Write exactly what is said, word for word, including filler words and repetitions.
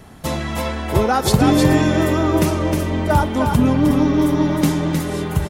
But I've still got the blues.